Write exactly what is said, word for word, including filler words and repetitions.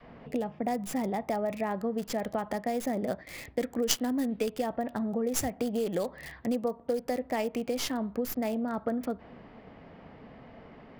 एक लफडाच झाला. त्यावर राघव विचारतो आता काय झालं, तर कृष्णा म्हणते की आपण आंघोळीसाठी गेलो आणि बघतोय तर काय तिथे शॅम्पूच नाही, मग आपण फक्त